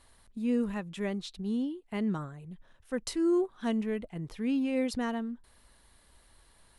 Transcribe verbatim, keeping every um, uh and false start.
You have drenched me and mine for two hundred and three years, madam.